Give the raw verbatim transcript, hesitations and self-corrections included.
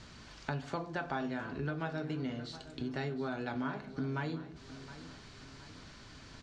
El foc de palla, l'home de diners i d'aigua la mar mai.